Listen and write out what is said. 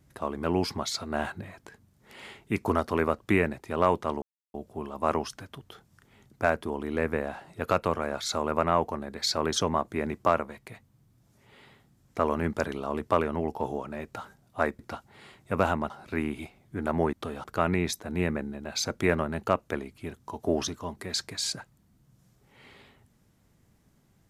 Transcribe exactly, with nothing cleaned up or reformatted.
jotka olimme Lusmassa nähneet. Ikkunat olivat pienet ja lautaluukuilla varustetut. Pääty oli leveä ja katorajassa olevan aukon edessä oli soma pieni parveke. Talon ympärillä oli paljon ulkohuoneita, aita ja vähemmän riihi ynnä muita, jatkaa niistä niemennenässä pienoinen kappelikirkko kuusikon keskessä.